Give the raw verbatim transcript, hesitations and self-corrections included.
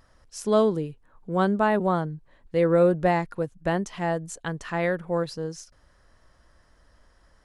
Slowly, one by one, they rode back with bent heads on tired horses.